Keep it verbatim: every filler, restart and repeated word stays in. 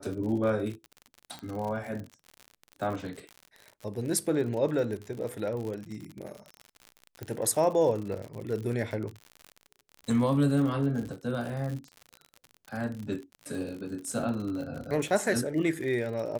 اعتبروه بقى ايه ان هو واحد بتاع مشاكل. طب بالنسبة للمقابلة اللي بتبقى في الأول دي، ما بتبقى صعبة ولا ولا الدنيا حلوة؟ المقابلة ده يا معلم انت بتبقى قاعد قاعد بت... بتتسأل أنا مش عارف أسئلة. هيسألوني في إيه. أنا